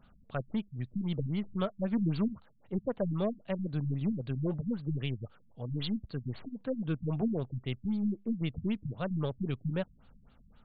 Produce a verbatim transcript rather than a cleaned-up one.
pratique du cannibalisme a vu le jour et fatalement, elle a donné lieu à de nombreuses dérives. En Égypte, des centaines de tombeaux ont été pillés et détruits pour alimenter le commerce